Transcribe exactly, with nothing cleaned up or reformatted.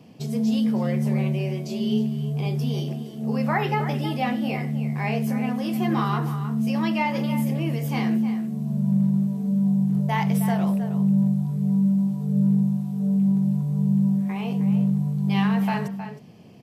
which is a G chord, so we're going to do the G and a D. But we've already got the D down here, alright, so we're going to leave him off. So the only guy that needs to move is him. That is subtle. Alright, now if I'm